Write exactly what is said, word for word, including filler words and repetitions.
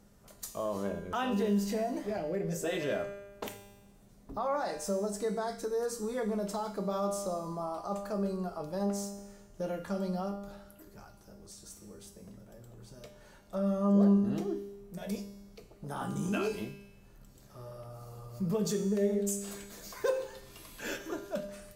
Oh man. I'm James Chen. Yeah, wait a minute. Seja. Alright, so let's get back to this. We are going to talk about some uh, upcoming events that are coming up. God, that was just the worst thing that I've ever said. Um, what? Hmm? Nani? Nani? Nani? Uh, bunch of nerds.